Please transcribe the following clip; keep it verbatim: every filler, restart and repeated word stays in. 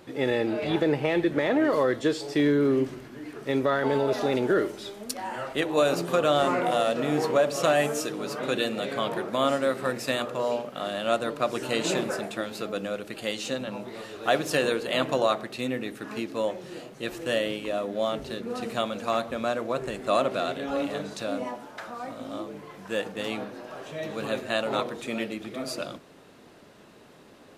In an even-handed manner, or just to environmentalist-leaning groups? It was put on uh, news websites. It was put in the Concord Monitor, for example, uh, and other publications in terms of a notification. And I would say there's ample opportunity for people, if they uh, wanted to come and talk, no matter what they thought about it, and uh, um, that they would have had an opportunity to do so.